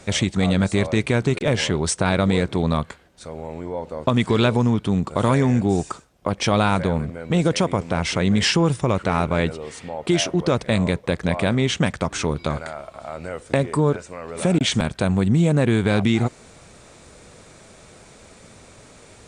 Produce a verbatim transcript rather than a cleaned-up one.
Teljesítményemet értékelték első osztályra méltónak. Amikor levonultunk, a rajongók, a családom, még a csapattársaim is sorfalat állva egy kis utat engedtek nekem, és megtapsoltak. Ekkor felismertem, hogy milyen erővel bír